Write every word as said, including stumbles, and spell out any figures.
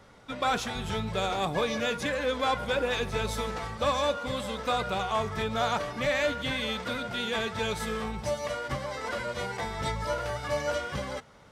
Baş ucunda hoy ne cevap vereceksin? Dokuzu tahta altına ne giydi diyeceksin?